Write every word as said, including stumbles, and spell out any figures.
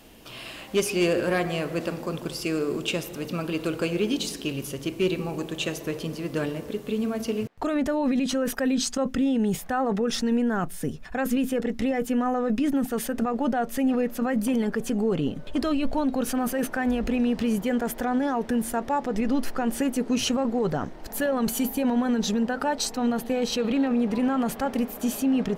Если ранее в этом конкурсе участвовать могли только юридические лица, теперь могут участвовать индивидуальные предприниматели. Кроме того, увеличилось количество премий, стало больше номинаций. Развитие предприятий малого бизнеса с этого года оценивается в отдельной категории. Итоги конкурса на соискание премии президента страны «Алтын-Сапа» подведут в конце текущего года. В целом, система менеджмента качества в настоящее время внедрена на ста тридцати семи предприятиях.